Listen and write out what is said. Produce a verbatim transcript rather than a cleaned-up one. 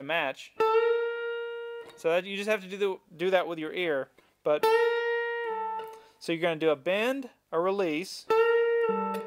to match. So that you just have to do the, do that with your ear. But so you're going to do a bend, a release.